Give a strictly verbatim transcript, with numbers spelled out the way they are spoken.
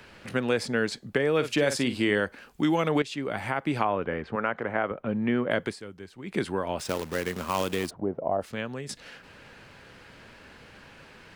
Listeners, Bailiff Jesse here. We want to wish you a happy holidays. We're not going to have a new episode this week as we're all celebrating the holidays with our families.